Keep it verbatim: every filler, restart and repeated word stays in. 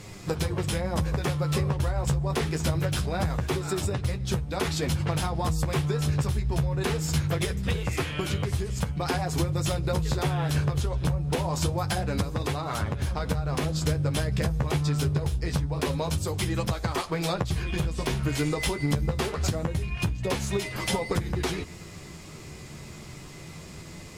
The day was down, they never came around, so I think it's time to clown. This is an introduction on how I swing this. Some people wanted this, I get this, but you can kiss my ass where the sun don't shine. I'm short one bar, so I add another line. I got a hunch that the madcap punch is a dope issue of the month, so eat it up like a hot wing lunch. Because the proof is in the pudding and the lyrics kinda deep. Don't sleep, bump it in your Jeep.